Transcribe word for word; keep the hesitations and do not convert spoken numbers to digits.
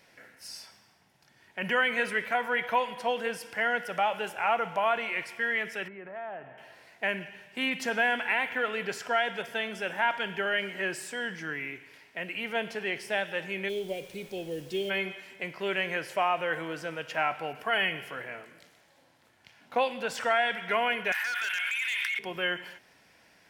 And during his recovery, Colton told his parents about this out-of-body experience that he had had. And he, to them, accurately described the things that happened during his surgery, and even to the extent that he knew what people were doing, including his father, who was in the chapel praying for him. Colton described going to heaven and meeting people there,